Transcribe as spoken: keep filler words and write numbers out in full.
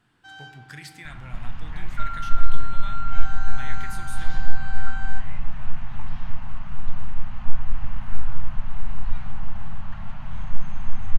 popu Kristina bola na pódiu, Farkašová Tormová, a ja keď som s ňou